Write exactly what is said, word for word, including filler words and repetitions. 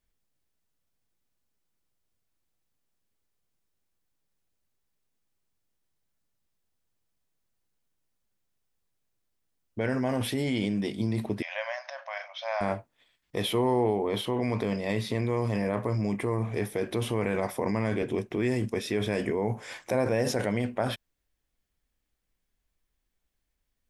Bueno, hermano, sí, indi- indiscutiblemente, pues, o sea, eso, eso, como te venía diciendo, genera pues muchos efectos sobre la forma en la que tú estudias y pues sí, o sea, yo traté de sacar mi espacio.